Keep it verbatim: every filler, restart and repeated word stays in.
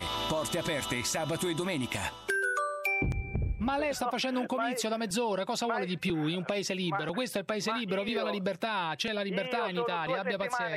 Porte aperte sabato e domenica. Ma lei sta facendo un comizio da mezz'ora, cosa vuole di più in un paese libero? Questo è il paese libero, viva la libertà, c'è la libertà in Italia, abbia pazienza.